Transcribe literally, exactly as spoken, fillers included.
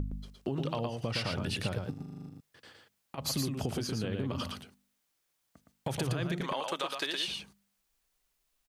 und, und auch Wahrscheinlichkeiten. Absolut, Absolut professionell, professionell gemacht. gemacht. Auf, Auf dem Heimweg im Auto dachte ich,